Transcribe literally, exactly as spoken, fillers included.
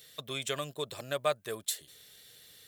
ଦୁଇ ଜଣଙ୍କୁ ଧନ୍ୟବାଦ ଦେଉଛି।